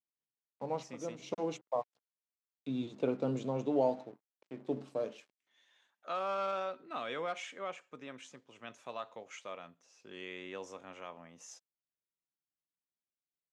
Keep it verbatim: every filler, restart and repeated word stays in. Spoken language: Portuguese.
Ou nós Sim, perdemos sim. só o espaço e tratamos nós do álcool. O que é que tu preferes? Ah, não, eu acho, eu acho que podíamos simplesmente falar com o restaurante e eles arranjavam isso.